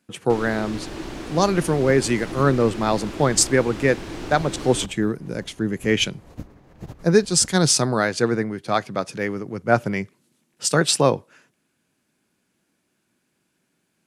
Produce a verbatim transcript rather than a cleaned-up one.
programs, a lot of different ways that you can earn those miles and points to be able to get that much closer to your next free vacation. And then just kind of summarize everything we've talked about today with, with Bethany. Start slow.